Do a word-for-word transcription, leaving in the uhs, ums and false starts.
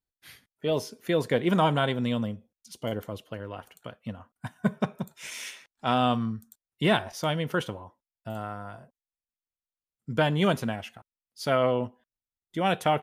Feels feels good, even though I'm not even the only Spider-Fuzz player left, but you know. um, yeah, so I mean, first of all, uh, Ben, you went to NashCon. So do you want to talk